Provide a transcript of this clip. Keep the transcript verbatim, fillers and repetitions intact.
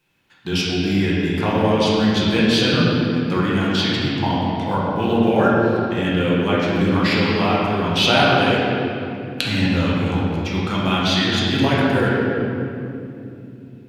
This will be at the Colorado Springs Event Center at thirty-nine sixty Palm Park Boulevard, and uh, we'll actually be doing our show live there on Saturday, and uh, we hope that you'll come by and see us if you'd like a pair.